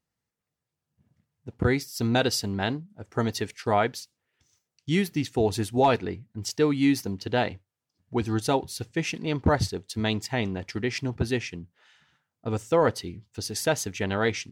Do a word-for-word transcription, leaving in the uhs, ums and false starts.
The priests and medicine men of primitive tribes used these forces widely and still use them today, with results sufficiently impressive to maintain their traditional position of authority for successive generations.